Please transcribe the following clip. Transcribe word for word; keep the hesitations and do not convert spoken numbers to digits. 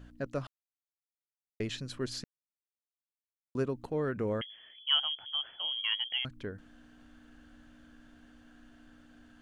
At the patients were seen in the little corridor. Doctor.